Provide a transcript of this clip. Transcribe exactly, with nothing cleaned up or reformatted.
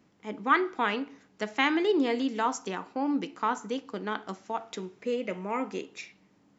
At one point, the family nearly lost their home because they could not afford to pay the mortgage.